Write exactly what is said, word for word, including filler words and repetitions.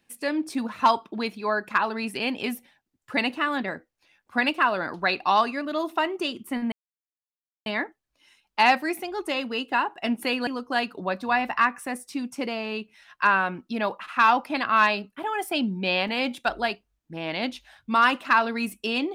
system to help with your calories in is print a calendar. Print a calendar. Write all your little fun dates in there. Every single day, wake up and say, like, look like, what do I have access to today? Um, you know, how can I, I don't want to say manage, but like manage my calories in